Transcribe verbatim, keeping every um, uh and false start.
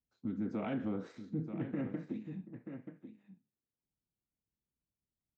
Das ist nicht so einfach. Das ist nicht so einfach.